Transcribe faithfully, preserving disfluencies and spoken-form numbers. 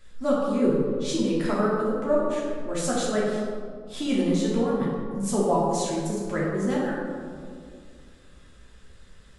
Look, you, she may cover it with a brooch, or such like heathenish adornment, and so walk the streets as brave as ever.